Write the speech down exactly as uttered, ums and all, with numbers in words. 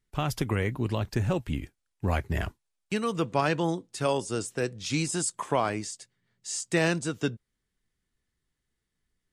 Pastor Greg would like to help you right now. You know, the Bible tells us that Jesus Christ stands at the